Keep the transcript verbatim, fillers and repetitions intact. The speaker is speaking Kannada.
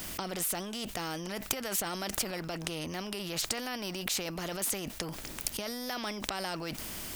ಅವರ ಸಂಗೀತ, ನೃತ್ಯದ ಸಾಮರ್ಥ್ಯಗಳ ಬಗ್ಗೆ ನಮಗೆ ಎಷ್ಟೆಲ್ಲ ನಿರೀಕ್ಷೆ, ಭರವಸೆ ಇತ್ತು, ಎಲ್ಲ ಮಣ್ಪಾಲಾಗೋಯ್ತು.